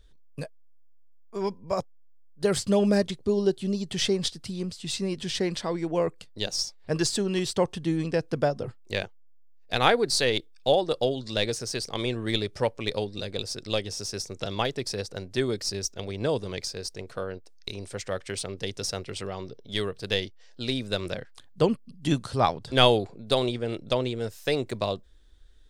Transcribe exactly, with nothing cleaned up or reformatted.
But there's no magic bullet. You need to change the teams. You need to change how you work. Yes. And the sooner you start to doing that, the better. Yeah. And I would say all the old legacy systems, I mean really properly old legacy, legacy systems that might exist and do exist, and we know them exist in current infrastructures and data centers around Europe today, leave them there. Don't do cloud. No, don't even don't even think about